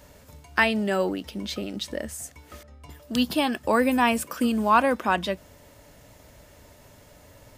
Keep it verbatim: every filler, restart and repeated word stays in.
I know we can change this. We can organize clean water projects